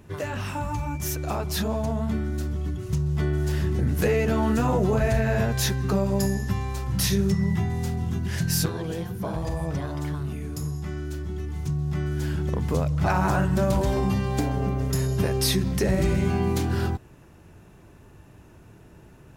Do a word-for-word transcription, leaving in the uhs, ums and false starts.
Their hearts are torn, and they don't know where to go to, so they fall on you. But I know that today